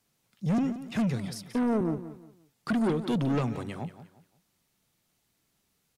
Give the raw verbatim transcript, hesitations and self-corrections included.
윤현경이었습니다. 그리고요, 또 놀라운 건요,